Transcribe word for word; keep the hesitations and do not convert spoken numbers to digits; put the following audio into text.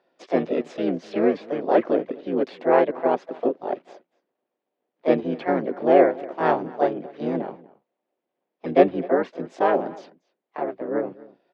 and it seemed seriously likely that he would stride across the footlights. Then he turned to glare at the clown playing the piano, and then he burst in silence out of the room.